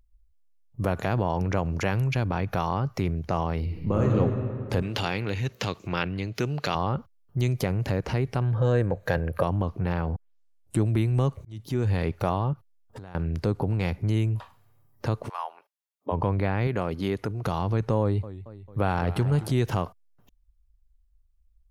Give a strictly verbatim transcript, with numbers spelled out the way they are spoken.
Và cả bọn rồng rắn ra bãi cỏ tìm tòi, bới lục, thỉnh thoảng lại hít thật mạnh những túm cỏ, nhưng chẳng thể thấy tăm hơi một cành cỏ mật nào. Chúng biến mất như chưa hề có, làm tôi cũng ngạc nhiên, thất vọng. Bọn con gái đòi dê túm cỏ với tôi, và chúng nó chia thật.